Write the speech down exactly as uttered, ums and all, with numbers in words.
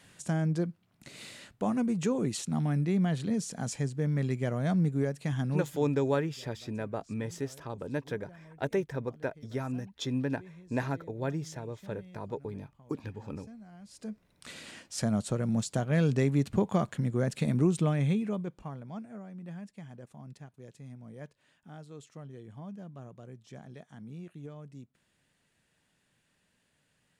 هستند. بارنابی جویس نماینده مجلس از حزب ملیگرایان میگوید که هنوز فوندواری شاشینبا مسیج تابا نترگا اتای تبکتا یامنا چینبنا نهاک واری سابا فرق تابا اوینا اتنبو هنو. سناتور مستقل دیوید پوکاک میگوید که امروز لایحه‌ای را به پارلمان ارائه می‌دهد که هدف آن تقویت حمایت از استرالیایی‌ها در برابر جعل عمیق یا دیپ